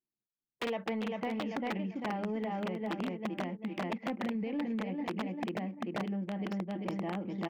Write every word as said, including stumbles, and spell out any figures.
El aprendizaje supervisado de las características es aprender las características de los datos etiquetados.